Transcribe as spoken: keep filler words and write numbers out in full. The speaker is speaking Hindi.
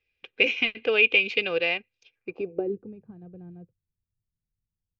पे तो वही टेंशन हो रहा है क्योंकि बल्क में खाना बनाना